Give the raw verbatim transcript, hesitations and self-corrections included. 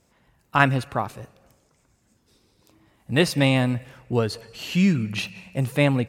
I'm his prophet. And this man was huge in family